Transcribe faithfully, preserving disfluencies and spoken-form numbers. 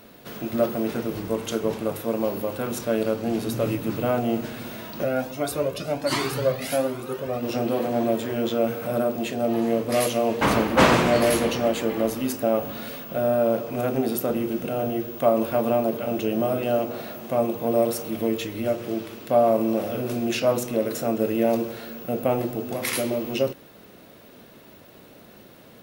Dla Komitetu Wyborczego Platforma Obywatelska i radnymi zostali wybrani. Proszę Państwa, no, czytam tak, jak jest to napisane, jest dokument urzędowy. Mam nadzieję, że radni się na mnie nie obrażą. To są dwa imiona, zaczyna się od nazwiska. Radnymi zostali wybrani pan Hawranek Andrzej Maria, pan Kolarski Wojciech Jakub, pan Miszalski Aleksander Jan, pani Popławska Małgorzata.